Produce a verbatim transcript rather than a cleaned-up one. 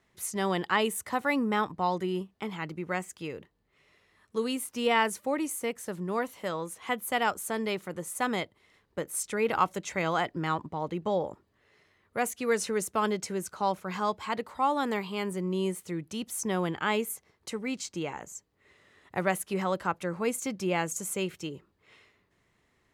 snow and ice covering Mount Baldy and had to be rescued. Luis Diaz, forty-six, of North Hills, had set out Sunday for the summit, but strayed off the trail at Mount Baldy Bowl. Rescuers who responded to his call for help had to crawl on their hands and knees through deep snow and ice to reach Diaz. A rescue helicopter hoisted Diaz to safety.